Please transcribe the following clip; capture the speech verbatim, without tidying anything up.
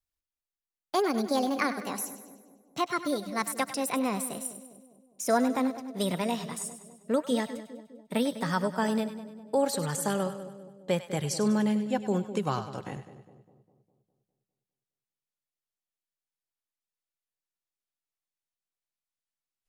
Englanninkielinen alkuteos. Peppa Pig loves doctors and nurses. Suomentanut Virve Lehvas. Lukijat Riitta Havukainen, Ursula Salo, Petteri Summanen ja Puntti Valtonen.